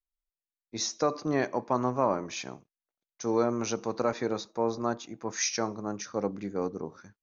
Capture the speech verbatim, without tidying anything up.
"Istotnie opanowałem się, czułem, że potrafię rozpoznać i powściągnąć chorobliwe odruchy."